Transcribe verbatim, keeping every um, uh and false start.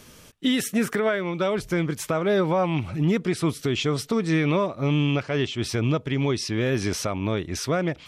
И с нескрываемым удовольствием представляю вам не присутствующего в студии, но находящегося на прямой связи со мной и с вами